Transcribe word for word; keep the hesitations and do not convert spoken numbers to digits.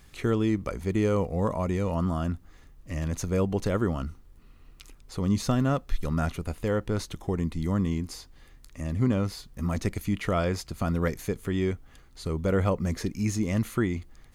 Curaleaf by video or audio online, and it's available to everyone. So when you sign up, you'll match with a therapist according to your needs, and who knows, it might take a few tries to find the right fit for you, so BetterHelp makes it easy and free